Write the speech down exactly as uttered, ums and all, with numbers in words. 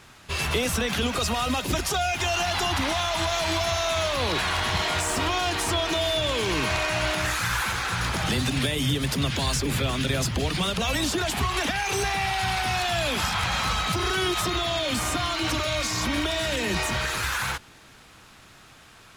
Eerste Enkel Lukas Wahl macht verzögert und wow, wow, wow! zwei zu null! Linden Wey hier mit einem Pass auf Andreas Borgmann. Ein Blau-Linschüler Sprung, herrlich! drei zu null, Sandro Schmidt!